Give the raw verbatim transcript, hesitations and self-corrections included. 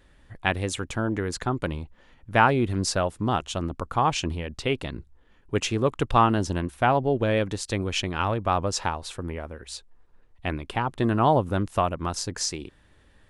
at his return to his company, valued himself much on the precaution he had taken, which he looked upon as an infallible way of distinguishing Ali Baba's house from the others, and the captain and all of them thought it must succeed.